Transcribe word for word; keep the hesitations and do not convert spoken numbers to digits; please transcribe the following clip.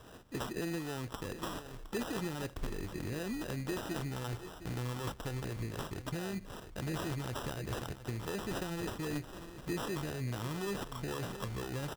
It's in the wrong state. This is not a criticism, and this is not normal primitive term, and this is not scientific. This is obviously, this is an anomalous case of the